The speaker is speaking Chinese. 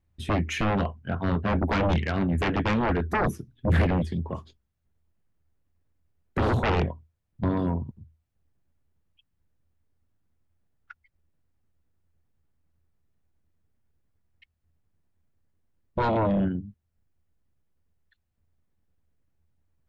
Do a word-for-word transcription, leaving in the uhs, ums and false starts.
去吃了，然后他也不管你，然后你在这边饿着肚子，就那种情况都会有。嗯，嗯，